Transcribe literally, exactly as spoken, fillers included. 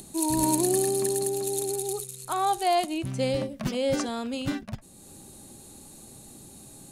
Ou en vérité, mes amis,